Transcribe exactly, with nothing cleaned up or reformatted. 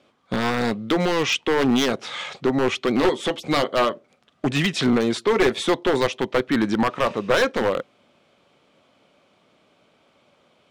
Думаю, что нет. Думаю, что... Ну, собственно, удивительная история. Все то, за что топили демократы до этого,